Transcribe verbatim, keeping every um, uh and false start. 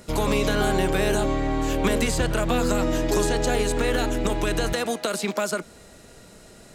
Comida en la nevera, me dice trabaja, cosecha y espera. No puedes debutar sin pasar